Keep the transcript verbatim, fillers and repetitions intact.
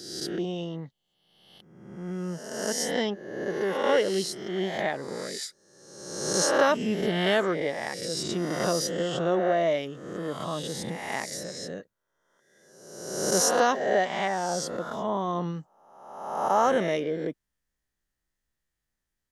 being or at least three categories. Stuff you can never get access to because there's no way for your conscious to access it. The stuff that has become automated